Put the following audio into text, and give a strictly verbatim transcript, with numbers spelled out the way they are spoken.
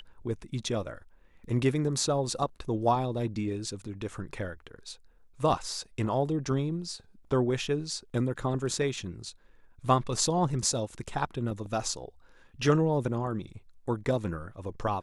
with each other, and giving themselves up to the wild ideas of their different characters. Thus, in all their dreams, their wishes, and their conversations, Vampa saw himself the captain of a vessel, general of an army, or governor of a province.